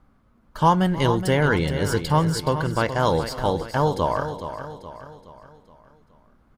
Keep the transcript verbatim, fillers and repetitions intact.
Common Eldarin is a tongue spoken by elves called Eldar.